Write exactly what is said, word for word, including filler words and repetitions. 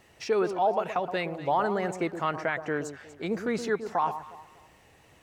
The show is all about helping lawn and landscape contractors increase your profit